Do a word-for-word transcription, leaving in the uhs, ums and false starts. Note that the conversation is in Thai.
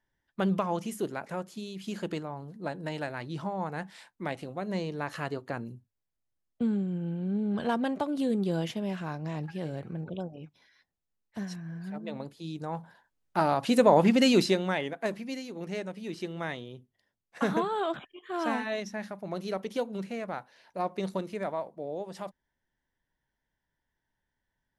มันเบาที่สุดละเท่าที่พี่เคยไปลองในหลายๆยี่ห้อนะหมายถึงว่าในราคาเดียวกันอืมแล้วมันต้องยืนเยอะใช่ไหมคะงานพี่เอิร์ธมันก็เลยอ่าใช่ครับอย่างบางทีเนาะเอ่อพี่จะบอกว่าพี่ไม่ได้อยู่เชียงใหม่นะเออพี่ไม่ได้อยู่กรุงเทพนะพี่อยู่เชียงใหม่ อ๋อโอเคค่ะ ใช่ใช่ครับผมบางทีเราไปเที่ยวกรุงเทพอ่ะเราเป็นคนที่แบบว่าโอ้ชอบ